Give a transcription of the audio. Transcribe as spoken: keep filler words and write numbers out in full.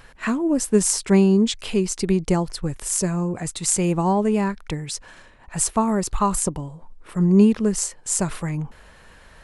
How was this strange case to be dealt with so as to save all the actors, as far as possible, from needless suffering?